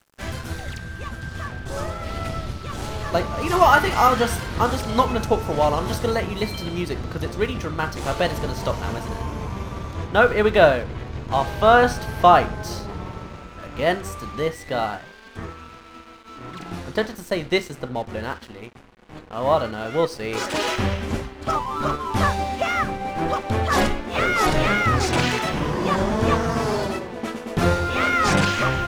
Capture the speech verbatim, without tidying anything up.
Like, you know what, I think I'll just, I'm just not going to talk for a while, I'm just going to let you listen to the music because it's really dramatic. I bet it's going to stop now, isn't it? Nope, here we go. Our first fight against this guy. I'm tempted to say this is the Moblin, actually. Oh, I don't know, we'll see.